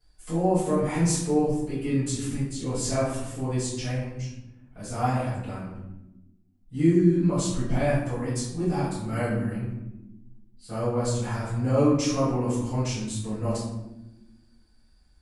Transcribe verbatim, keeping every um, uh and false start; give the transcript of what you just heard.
For from henceforth begin to fit yourself for this change, as I have done. You must prepare for it without murmuring, so as to have no trouble of conscience for not